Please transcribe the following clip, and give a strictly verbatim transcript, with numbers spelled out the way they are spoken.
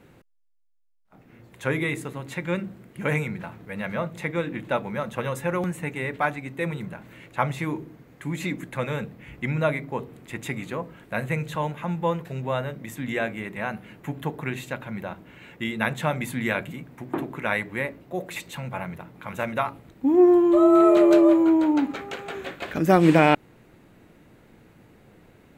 저에게 있어서 책은 여행입니다. 왜냐하면 책을 읽다 보면 전혀 새로운 세계에 빠지기 때문입니다. 잠시 후 두 시부터는 인문학의 꽃, 제 책이죠. 난생 처음 한 번 공부하는 미술 이야기에 대한 북토크를 시작합니다. 이 난처한 미술 이야기 북토크 라이브에 꼭 시청 바랍니다. 감사합니다. 감사합니다.